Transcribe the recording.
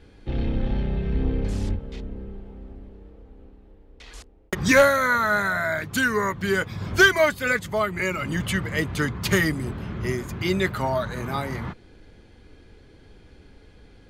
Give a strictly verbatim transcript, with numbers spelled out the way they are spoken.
Yeah, D-Up here, the most electrifying man on YouTube Entertainment is in the car, and I am